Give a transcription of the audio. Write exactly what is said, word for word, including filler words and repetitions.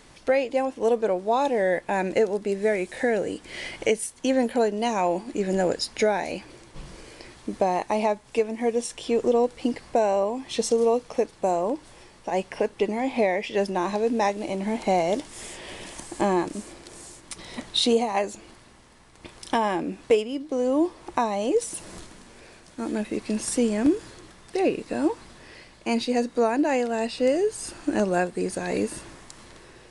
spray it down with a little bit of water, um, it will be very curly. It's even curly now, even though it's dry. But I have given her this cute little pink bow. It's just a little clip bow that I clipped in her hair. She does not have a magnet in her head. Um, she has um, baby blue eyes. I don't know if you can see them. There you go. And she has blonde eyelashes. I love these eyes.